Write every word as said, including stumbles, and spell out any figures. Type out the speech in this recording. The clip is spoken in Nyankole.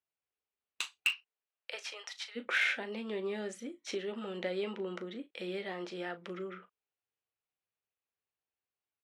Ekintu kirikushushana enyonyozi kiri omunda y'embumburi ey'erangi ya bururu.